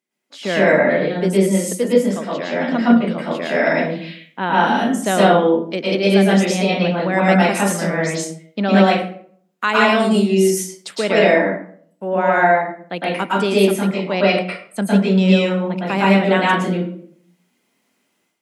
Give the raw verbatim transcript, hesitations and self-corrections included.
Sure, you know, the business, the business culture, and company culture, and um, so, so it, it is understanding like where are my customers. You know, you know like, like I only use Twitter for like, like update something quick, something, something new. Like, like if I have to announce a new